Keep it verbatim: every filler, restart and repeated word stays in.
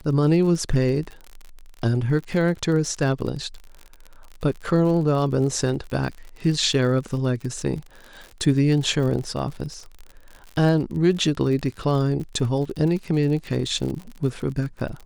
The money was paid, and her character established, but Colonel Dobbin sent back his share of the legacy to the insurance office and rigidly declined to hold any communication with Rebecca.